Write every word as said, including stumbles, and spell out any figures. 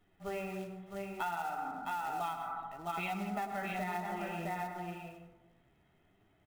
um, uh, lost, lost family members, sadly, sadly.